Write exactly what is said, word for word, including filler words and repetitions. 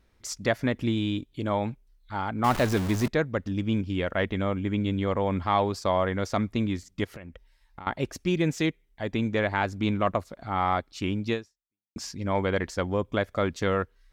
it's definitely, you know, uh, not as a visitor, but living here, right? You know, living in your own house, or, you know, something is different. Uh, experience it. I think there has been a lot of uh, changes, you know, whether it's a work-life culture,